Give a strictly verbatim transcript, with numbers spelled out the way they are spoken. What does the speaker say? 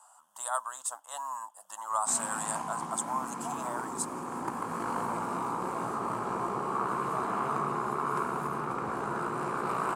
the Arboretum in the New Ross area as, as one of the key areas.